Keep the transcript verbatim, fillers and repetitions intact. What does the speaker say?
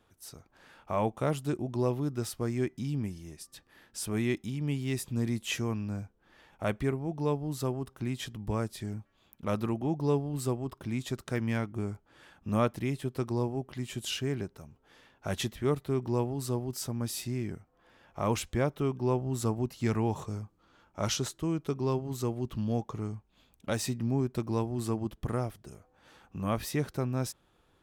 А у каждой у главы да свое имя есть, свое имя есть нареченное. А первую главу зовут кличет Батию, а другую главу зовут кличет Комягою, ну а третью-то главу кличут Шелетом, а четвертую главу зовут Самосею, а уж пятую главу зовут Ерохою, а шестую-то главу зовут Мокрою, а седьмую-то главу зовут Правдою. Ну а всех-то нас